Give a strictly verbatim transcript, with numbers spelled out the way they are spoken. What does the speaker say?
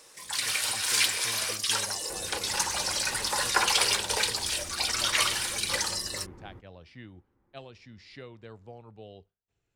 Attack L S U. L S U showed their vulnerable